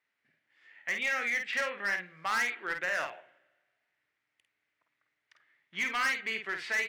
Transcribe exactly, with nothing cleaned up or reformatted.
And you know, your children might rebel. You might be forsaken